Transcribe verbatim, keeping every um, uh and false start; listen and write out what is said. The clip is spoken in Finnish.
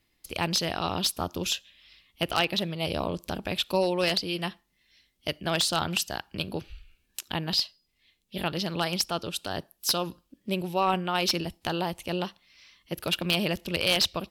N C A-status, että aikaisemmin ei ole ollut tarpeeksi kouluja siinä, että ne olisi saanut sitä niin kuin N S-virallisen lain statusta, että se on niin kuin vaan naisille tällä hetkellä, että koska miehille tuli e-sport